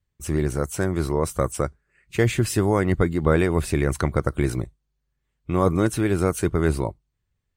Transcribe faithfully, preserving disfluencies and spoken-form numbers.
Цивилизациям везло остаться. Чаще всего они погибали во вселенском катаклизме. Но одной цивилизации повезло.